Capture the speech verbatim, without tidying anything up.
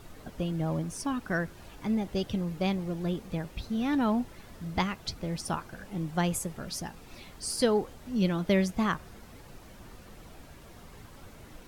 what they know in soccer, and that they can then relate their piano back to their soccer and vice versa. So, you know, there's that.